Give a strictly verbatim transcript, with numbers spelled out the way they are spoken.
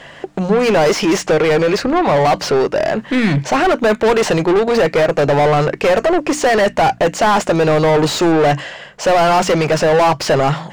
muinaishistoriaan, eli sun oman lapsuuteen. Mm. Sähän oot meidän podissa niin kuin lukuisia kertoja tavallaan kertonutkin sen, että, että säästäminen on ollut sulle sellainen asia, mikä se on lapsena